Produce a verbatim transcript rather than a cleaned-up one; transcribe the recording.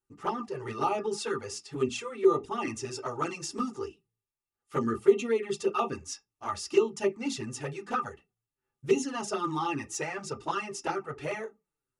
prompt and reliable service to ensure your appliances are running smoothly. From refrigerators to ovens, our skilled technicians have you covered. Visit us online at sams appliance dot repair